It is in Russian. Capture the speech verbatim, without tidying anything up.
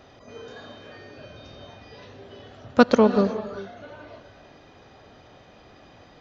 потрогал